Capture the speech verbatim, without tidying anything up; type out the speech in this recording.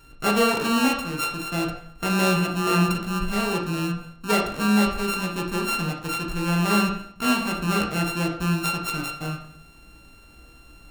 Although in letters, he said, I may have none to compare with me, yet in my personalization of the superior man, I have not as yet been successful.